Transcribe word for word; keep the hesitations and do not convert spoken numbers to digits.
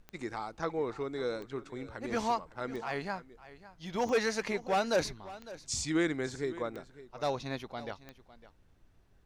递给他，他跟我说那个就是重新排面试嘛，排面。哎呀，已读会议室是可以关的，是吗？企微里面是可以关的。好的，我现在去关掉。